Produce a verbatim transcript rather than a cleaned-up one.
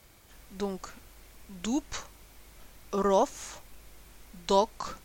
Donc, дуб, ров, док,